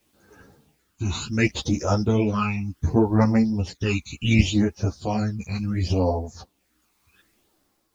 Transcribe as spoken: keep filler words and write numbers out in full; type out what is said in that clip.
This makes the underlying programming mistake easier to find and resolve.